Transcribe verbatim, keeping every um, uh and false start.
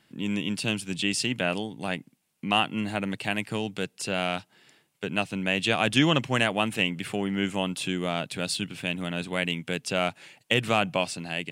in the, in terms of the G C battle, like Martin had a mechanical, but uh, but nothing major. I do want to point out one thing before we move on to uh, to our superfan who I know is waiting, but uh, Edvard Boasson Hagen.